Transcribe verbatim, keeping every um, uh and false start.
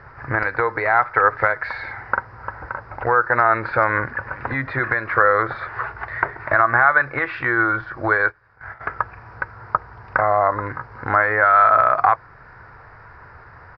I'm in Adobe After Effects working on some YouTube intros, and I'm having issues with um, my uh, op